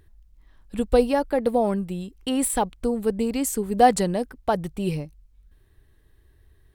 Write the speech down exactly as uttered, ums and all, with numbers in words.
ਰੁਪੱਈਆ ਕਢਵਾਉਣ ਦੀ ਇਹ ਸਭ ਤੋਂ ਵਧੇਰੇ ਸੁਵਿਧਾਜਨਕ ਪੱਧਤੀ ਹੈ।